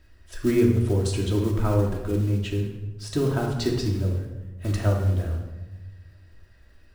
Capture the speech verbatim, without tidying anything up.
Three of the Foresters overpowered the good-natured, still half-tipsy Miller and held him down.